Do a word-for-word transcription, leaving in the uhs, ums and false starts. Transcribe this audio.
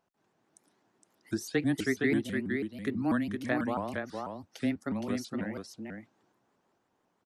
His signature greeting, "Good morning, Cabral," came from a listener.